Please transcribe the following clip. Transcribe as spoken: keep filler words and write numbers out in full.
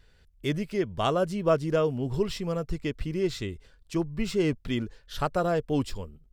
এদিকে, বালাজি বাজি রাও মুঘল সীমানা থেকে ফিরে এসে চব্বিশে এপ্রিল সাতারায় পৌঁছন।